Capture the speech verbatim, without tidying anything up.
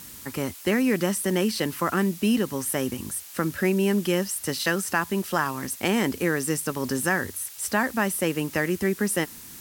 Market. They're your destination for unbeatable savings. From premium gifts to show-stopping flowers and irresistible desserts. Start by saving thirty-three percent